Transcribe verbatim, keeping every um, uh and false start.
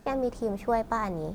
ยังมีทีมช่วยป้าอันนี้